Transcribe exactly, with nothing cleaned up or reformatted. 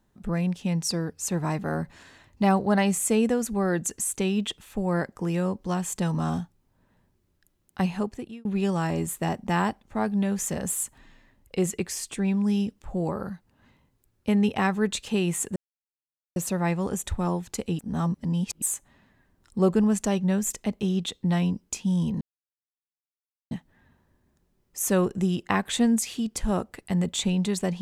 brain cancer survivor. Now, when I say those words, stage four glioblastoma, I hope that you realize that that prognosis is extremely poor. In the average case, the survival is twelve to eighteen months. Logan was diagnosed at age nineteen. So the actions he took and the changes that he